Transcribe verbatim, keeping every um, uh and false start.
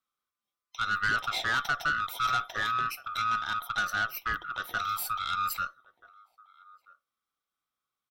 Eine wild Gefährdete in Philipp ähnlich begingen entweder Selbstmord oder verließen die Insel.